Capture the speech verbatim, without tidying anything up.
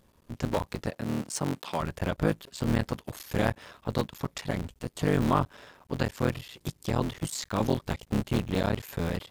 tilbake til en samtaleterapeut som mente at offeret hadde hatt fortrengte traumer, og derfor ikke hadde husket voldtekten tydeligere før